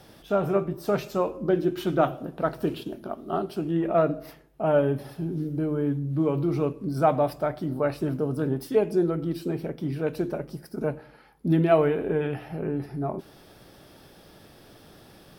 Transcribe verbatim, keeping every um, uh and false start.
trzeba zrobić coś, co będzie przydatne, praktyczne, prawda? Czyli e, e, były, było dużo zabaw takich właśnie w dowodzenie twierdzeń logicznych, jakichś rzeczy takich, które nie miały e, e, no,